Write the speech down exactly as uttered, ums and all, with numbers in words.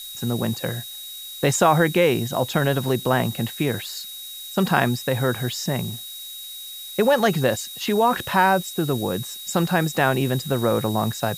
in the winter. They saw her gaze, alternatively blank and fierce. Sometimes they heard her sing. It went like this. She walked paths through the woods, sometimes down even to the road alongside